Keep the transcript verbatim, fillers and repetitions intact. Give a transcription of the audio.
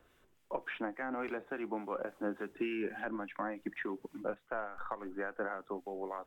ئۆپشنەکانەوەی لەسەری بووم بۆ ئەتنزەتی هەر مەجموعەیەکی بچوو بەستا خەڵک زیاتر هاتووە بۆ وڵات